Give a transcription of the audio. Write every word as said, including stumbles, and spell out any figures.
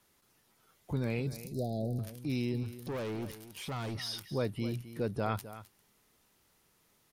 Gwneud iawn un dweud llais wedi gyda.